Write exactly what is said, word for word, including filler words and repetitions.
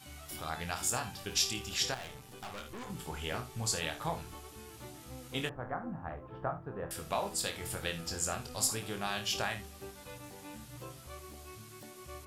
Frage nach Sand wird stetig steigen, aber irgendwoher muss er ja kommen. In der Vergangenheit stammte der für Bauzwecke verwendete Sand aus regionalen Steinen.